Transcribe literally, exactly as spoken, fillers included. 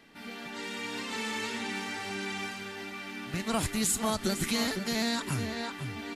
من رحت يسمع تذكيع